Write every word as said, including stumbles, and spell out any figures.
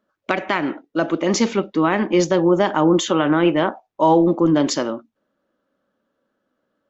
Per tant, la potència fluctuant és deguda a un solenoide o un condensador.